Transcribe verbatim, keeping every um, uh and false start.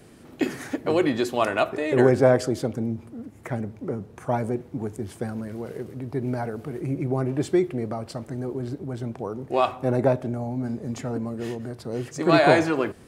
And what, did you just want an update? It or? was actually something kind of uh, private with his family, and it didn't matter. But he, he wanted to speak to me about something that was was important. Wow! And I got to know him and, and Charlie Munger a little bit. So it was See, my cool. eyes are like.